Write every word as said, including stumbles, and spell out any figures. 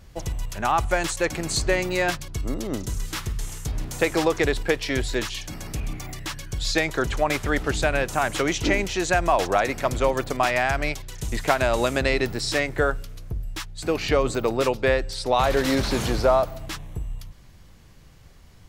An offense that can sting you. Mm. Take a look at his pitch usage. Sinker twenty-three percent of the time. So he's changed his M O, right? He comes over to Miami. He's kind of eliminated the sinker. Still shows it a little bit. Slider usage is up.